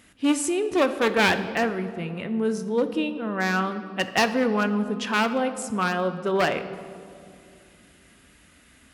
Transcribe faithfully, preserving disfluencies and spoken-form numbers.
He seemed to have forgotten everything and was looking around at everyone with a childlike smile of delight.